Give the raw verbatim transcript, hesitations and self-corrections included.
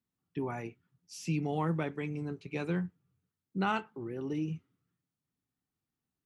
Do I see more by bringing them together? Not really.